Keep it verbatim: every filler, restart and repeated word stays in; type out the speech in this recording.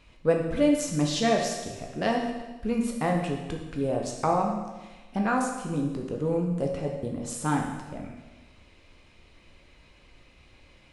When Prince Meshchersky had left, Prince Andrew took Pierre's arm and asked him into the room that had been assigned to him.